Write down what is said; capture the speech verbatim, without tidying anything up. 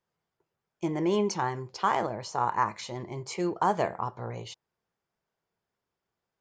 In the meantime, "Tyler" saw action in two other operations.